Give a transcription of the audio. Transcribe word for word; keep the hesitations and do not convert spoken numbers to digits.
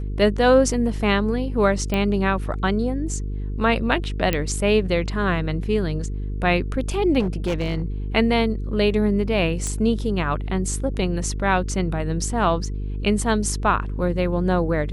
that those in the family who are standing out for onions might much better save their time and feelings by pretending to give in and then, later in the day, sneaking out and slipping the sprouts in by themselves in some spot where they will know where to